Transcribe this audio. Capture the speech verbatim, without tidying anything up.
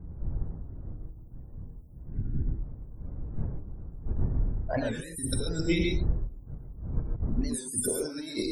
أنا بس تقول لي بس تقول لي